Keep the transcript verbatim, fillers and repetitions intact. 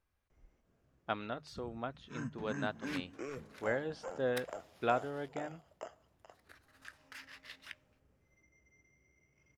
I'm not so much into anatomy. Where is the bladder again?